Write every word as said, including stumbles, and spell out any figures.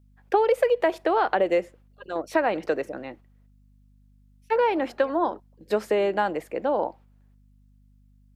通り過ぎた人はあれです。あの社外の人ですよね。社外の人も女性なんですけど、